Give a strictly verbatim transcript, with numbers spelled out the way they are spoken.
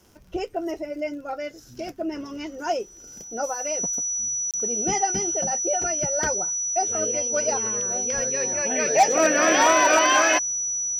¿Qué come Felén va a haber? ¿Qué come Monén? No hay, no va a haber. Primeramente la tierra y el agua. Eso es lo que voy a...